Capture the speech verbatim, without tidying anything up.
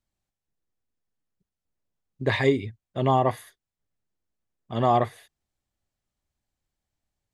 ده حقيقي، أنا أعرف أنا أعرف